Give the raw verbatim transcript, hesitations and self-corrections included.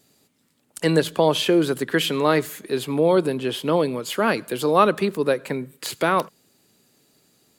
In this, Paul shows that the Christian life is more than just knowing what's right. There's a lot of people that can spout